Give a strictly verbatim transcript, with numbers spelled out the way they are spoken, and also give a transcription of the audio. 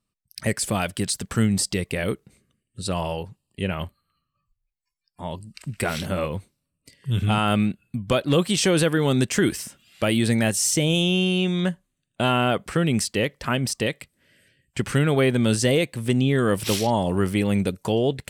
X five gets the prune stick out. It's all, you know, all gun-ho. Mm-hmm. Um, but Loki shows everyone the truth by using that same uh, pruning stick, time stick, to prune away the mosaic veneer of the wall, revealing the gold